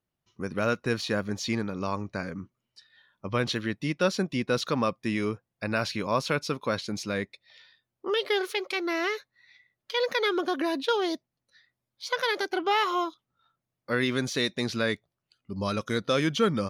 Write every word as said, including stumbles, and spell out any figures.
with relatives you haven't seen in a long time. A bunch of your titas and titas come up to you and ask you all sorts of questions like, May girlfriend ka na? Kailan ka na mag-graduate? Saan ka natatrabaho? Or even say things like, Lumalaki na tayo dyan ah.